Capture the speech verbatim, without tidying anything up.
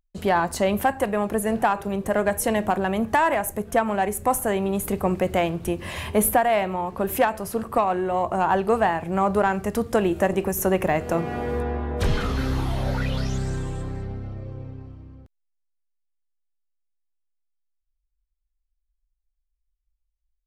Ci piace, infatti abbiamo presentato un'interrogazione parlamentare, aspettiamo la risposta dei ministri competenti e staremo col fiato sul collo eh, al governo durante tutto l'iter di questo decreto.